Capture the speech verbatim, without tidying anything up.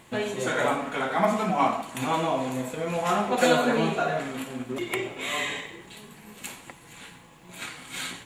O sea, que la, que la cama se te mojaron. No, no, no se me mojaron porque la pregunta era...